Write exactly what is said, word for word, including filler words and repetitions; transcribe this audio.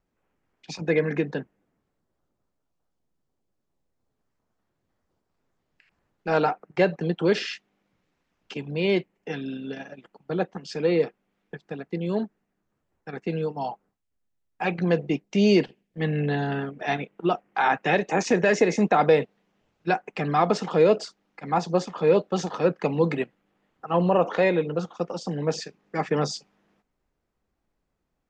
المسلسل ده جميل جدا. لا لا بجد ميت وش. كميه ال- القنبله التمثيليه في ثلاثين يوم. ثلاثين يوم اه. اجمد بكتير من آه، يعني لا تعرف تحس ان ده اسر ياسين تعبان. لا كان معاه باسل الخياط. كان معاه باسل الخياط. باسل الخياط كان مجرم. انا اول مره اتخيل ان باسل الخياط اصلا ممثل بيعرف يمثل.